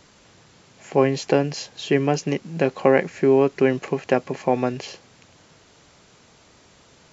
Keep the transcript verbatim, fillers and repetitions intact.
For instance swimmers need the correct fuel to improve their performance